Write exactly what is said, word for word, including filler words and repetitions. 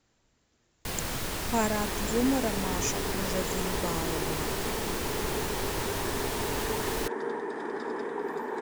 парад юмора маша уже заебала